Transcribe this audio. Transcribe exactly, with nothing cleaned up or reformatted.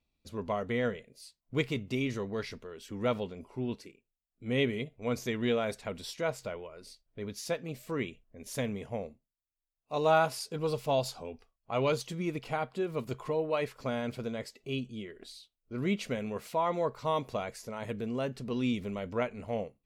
were barbarians, wicked Daedra worshippers who reveled in cruelty. Maybe, once they realized how distressed I was, they would set me free and send me home. Alas, it was a false hope. I was to be the captive of the Crowwife clan for the next eight years. The Reachmen were far more complex than I had been led to believe in my Breton home,